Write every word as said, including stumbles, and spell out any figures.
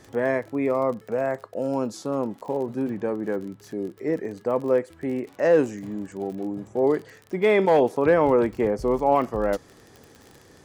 Back, we are back on some Call of Duty W W two. It is double X P as usual moving forward. The game old, so they don't really care, so it's on forever.